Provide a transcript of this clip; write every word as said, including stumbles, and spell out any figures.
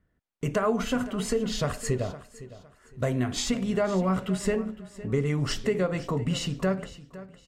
Eta ausartu zen sartzera, baina segidan ohartu zen bere ustegabeko bisitak